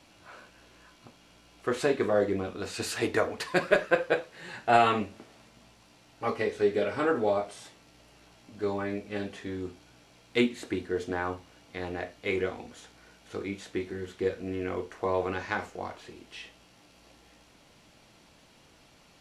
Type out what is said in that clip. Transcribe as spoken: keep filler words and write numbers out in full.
For sake of argument, let's just say don't. um, okay, so you got one hundred watts going into eight speakers now, and at eight ohms. So each speaker is getting, you know, twelve and a half watts each.